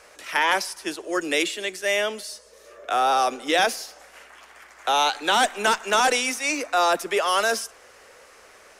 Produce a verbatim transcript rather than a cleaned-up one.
passed his ordination exams. Um, yes, uh, not, not, not easy, uh, to be honest.